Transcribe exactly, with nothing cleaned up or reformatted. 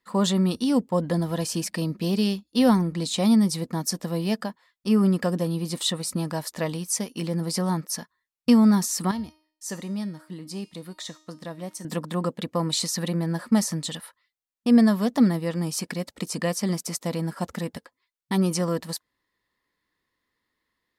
схожими и у подданного Российской империи, и у англичанина девятнадцатого века, и у никогда не видевшего снега австралийца или новозеландца, и у нас с вами, современных людей, привыкших поздравлять друг друга при помощи современных мессенджеров. Именно в этом, наверное, секрет притягательности старинных открыток. Они делают восп...